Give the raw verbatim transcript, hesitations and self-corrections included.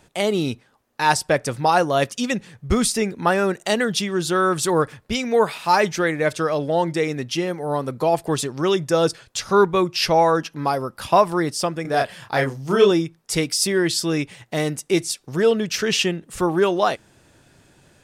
any aspect of my life, even boosting my own energy reserves or being more hydrated after a long day in the gym or on the golf course. It really does turbocharge my recovery. It's something that I really take seriously, and it's real nutrition for real life.